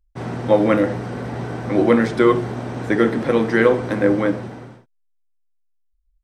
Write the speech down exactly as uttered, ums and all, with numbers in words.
I'm a winner. And what winners do, is they go to competitive drill and they win.